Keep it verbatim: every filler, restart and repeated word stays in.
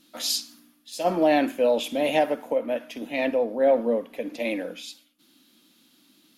Some landfills may have equipment to handle railroad containers.